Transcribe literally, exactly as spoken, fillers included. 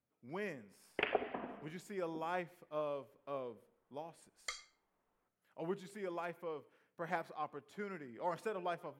wins? Would you see a life of, of losses? Or would you see a life of perhaps opportunity? Or instead of life of